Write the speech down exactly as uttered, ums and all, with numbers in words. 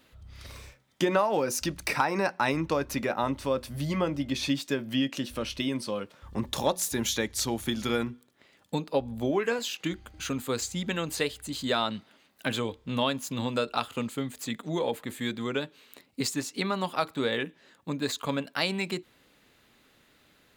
Genau, es gibt keine eindeutige Antwort, wie man die Geschichte wirklich verstehen soll. Und trotzdem steckt so viel drin. Und obwohl das Stück schon vor siebenundsechzig Jahren, also neunzehnhundertachtundfünfzig, uraufgeführt wurde, ist es immer noch aktuell und es kommen einige